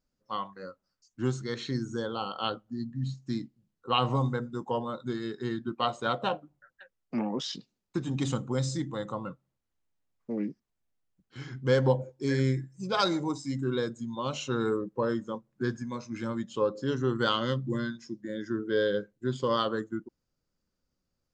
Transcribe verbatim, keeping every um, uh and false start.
ma-mère. Je serais chez elle à, à déguster avant même de, de, de passer à table. Moi aussi. C'est une question de principe, hein, quand même. Oui. Mais bon, et il arrive aussi que les dimanches, euh, par exemple, les dimanches où j'ai envie de sortir, je vais à un brunch ou bien je vais, je sors avec deux